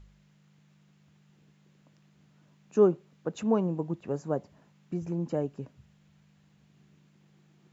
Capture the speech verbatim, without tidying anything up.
джой почему я не могу тебя звать без лентяйки